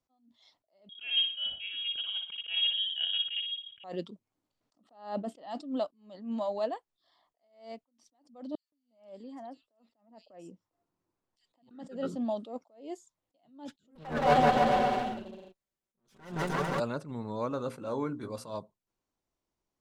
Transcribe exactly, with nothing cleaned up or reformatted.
عرضوا. فبس الإعلانات المل الممولة آآ كنت سمعت برضه إن ليها ناس بتعرف تعملها كويس. يا إما تدرس الموضوع كويس، يا إما تشوف حد الإعلانات الممولة ده في الأول بيبقى صعب.